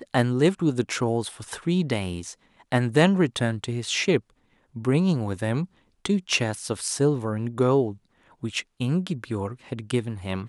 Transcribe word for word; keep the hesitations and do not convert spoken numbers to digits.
and lived with the trolls for three days, and then returned to his ship, bringing with him two chests of silver and gold, which Ingiborg had given him.